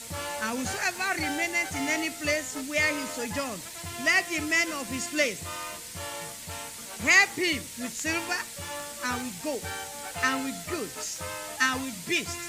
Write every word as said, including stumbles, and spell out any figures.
And whosoever remaineth in any place where he sojourned, let the men of his place help him with silver and with gold and with goods and with beasts